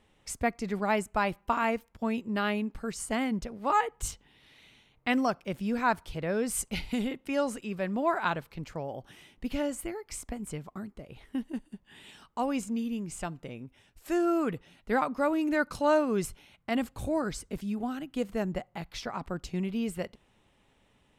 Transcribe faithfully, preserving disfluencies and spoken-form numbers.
expected to rise by five point nine percent. What? And look, if you have kiddos, it feels even more out of control because they're expensive, aren't they? Always needing something. Food, they're outgrowing their clothes. And of course, if you want to give them the extra opportunities that